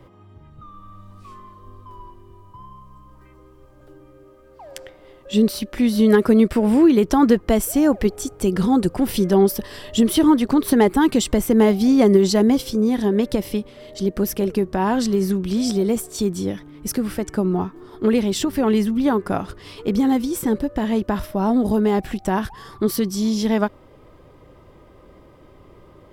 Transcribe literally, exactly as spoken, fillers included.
Je ne suis plus une inconnue pour vous, il est temps de passer aux petites et grandes confidences. Je me suis rendu compte ce matin que je passais ma vie à ne jamais finir mes cafés. Je les pose quelque part, je les oublie, je les laisse tiédir. Est-ce que vous faites comme moi ? On les réchauffe et on les oublie encore. Eh bien la vie c'est un peu pareil parfois, on remet à plus tard, on se dit j'irai voir...